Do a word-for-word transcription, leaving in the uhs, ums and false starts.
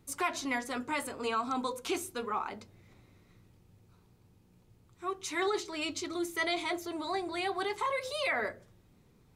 Scratch nurse and presently all humbled kiss the rod. How churlishly should Lucetta hence when willingly I would have had her here.